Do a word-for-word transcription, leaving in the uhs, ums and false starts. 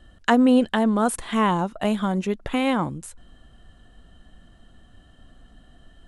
I mean, I must have a hundred pounds.